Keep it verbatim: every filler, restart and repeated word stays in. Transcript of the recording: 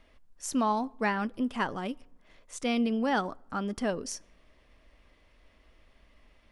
Small, round, and cat-like, standing well on the toes.